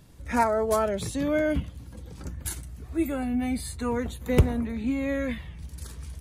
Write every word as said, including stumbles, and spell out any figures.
Power, water, sewer. We got a nice storage bin under here.